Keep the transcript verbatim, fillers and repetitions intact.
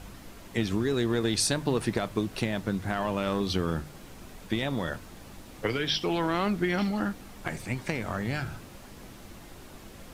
is really, really simple if you got Boot Camp and Parallels or VMware. Are they still around, VMware? I think they are, yeah.